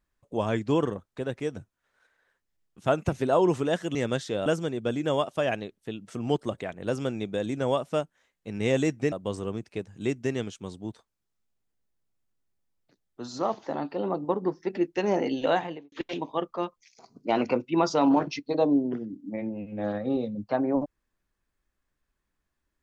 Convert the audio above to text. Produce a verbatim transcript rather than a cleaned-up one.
وهيضرك كده كده. فانت في الاول وفي الاخر هي ماشيه، لازم يبقى لينا وقفه يعني في ال- في المطلق، يعني لازم يبقى لينا وقفه ان هي ليه الدنيا بزراميط كده، ليه الدنيا مش مظبوطه. بالظبط، انا هكلمك برضو في فكره تانية، اللوائح اللي بتتم خارقه. يعني كان في مثلا ماتش كده من من آه، ايه من كام يوم،